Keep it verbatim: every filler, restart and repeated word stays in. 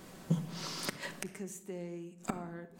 because they are